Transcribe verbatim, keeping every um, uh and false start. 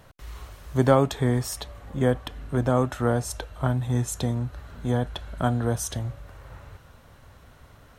Without haste, yet without rest, unhasting, yet unresting.